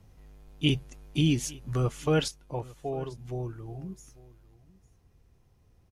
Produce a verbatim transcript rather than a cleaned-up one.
It is the first of four volumes.